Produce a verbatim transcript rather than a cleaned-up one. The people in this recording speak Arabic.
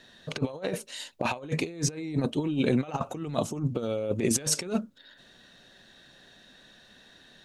تبقى واقف وحواليك ايه زي ما تقول الملعب كله مقفول ب- بإزاز كده.